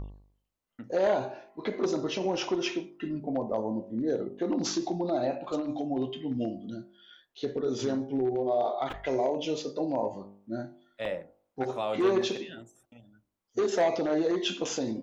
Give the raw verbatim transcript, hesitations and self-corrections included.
É, porque, por exemplo, tinha algumas coisas que, que me incomodavam no primeiro, que eu não sei como na época não incomodou todo mundo, né? Que é, por Uhum. exemplo, a, a Cláudia ser tão nova, né? É, a Cláudia é Porque, uma tipo, criança, sim, né? exato, né? E aí, tipo assim,